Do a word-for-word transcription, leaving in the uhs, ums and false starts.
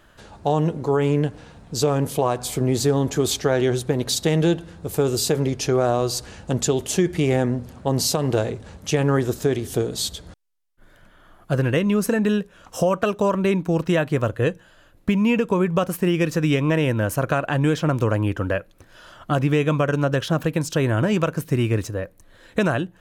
On green zone flights from New Zealand to Australia has been extended a further seventy-two hours until two p m on Sunday, January the thirty-first. അതിനിടെ ന്യൂസിലൻഡിൽ hotel quarantine പൂർത്തിയാക്കിയവർക്ക് പിന്നീട് Covid ബാധ സ്ഥിരീകരിച്ചത് എങ്ങനെയെന്ന് സർക്കാർ അന്വേഷണം തുടങ്ങിയിട്ടുണ്ട്. അതിവേഗം പടരുന്ന ദക്ഷിണാഫ്രിക്കൻ സ്ട്രെയിനാണ് ഇവർക്ക് സ്ഥിരീകരിച്ചത്. എന്നാൽ